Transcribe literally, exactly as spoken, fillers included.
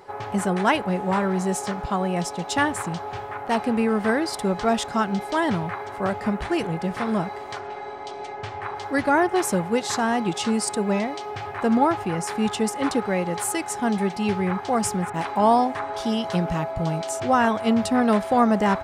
is a lightweight water-resistant polyester chassis that can be reversed to a brushed cotton flannel for a completely different look. Regardless of which side you choose to wear, the Morpheus features integrated six hundred D reinforcements at all key impact points, while internal form adapters